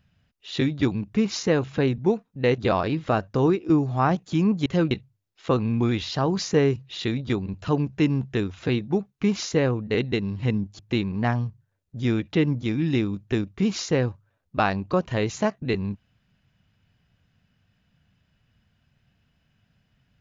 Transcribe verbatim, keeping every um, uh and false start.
Sử dụng pixel Facebook để dõi và tối ưu hóa chiến dịch theo dịch. Phần mười sáu C. Sử dụng thông tin từ Facebook Pixel để định hình tiềm năng. Dựa trên dữ liệu từ Pixel, bạn có thể xác định